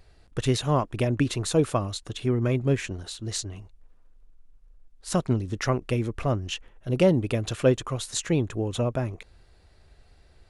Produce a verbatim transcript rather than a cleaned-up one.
but his heart began beating so fast that he remained motionless, listening. Suddenly the trunk gave a plunge, and again began to float across the stream towards our bank.